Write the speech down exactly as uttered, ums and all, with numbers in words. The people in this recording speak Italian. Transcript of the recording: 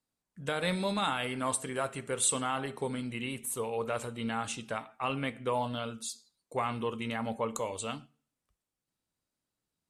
Daremmo mai i nostri dati personali come indirizzo o data di nascita al McDonald's quando ordiniamo qualcosa?